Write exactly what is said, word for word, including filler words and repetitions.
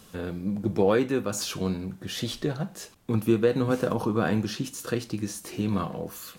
ähm, Gebäude, was schon Geschichte hat. Und wir werden heute auch über ein geschichtsträchtiges Thema auf